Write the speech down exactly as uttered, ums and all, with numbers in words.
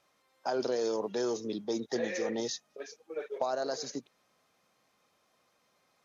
alrededor de dos mil veinte millones para las instituciones